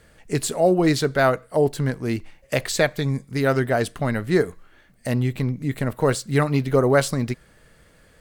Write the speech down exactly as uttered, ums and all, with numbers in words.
It's always about ultimately accepting the other guy's point of view. And you can, you can, of course, you don't need to go to Wesleyan to